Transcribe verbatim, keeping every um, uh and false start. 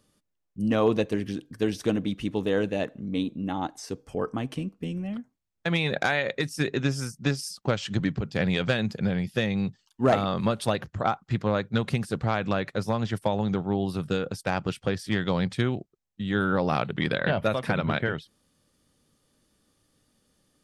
know that there's there's going to be people there that may not support my kink being there? I mean, I it's this is this question could be put to any event and anything, right? Uh, much like people are like, no kinks at Pride. Like, as long as you're following the rules of the established place you're going to, you're allowed to be there. Yeah, that's kind of my. Cares.